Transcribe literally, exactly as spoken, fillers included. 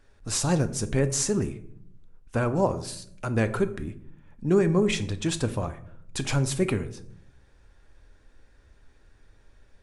The silence appeared silly. There was, and there could be, no emotion to justify, to transfigure it.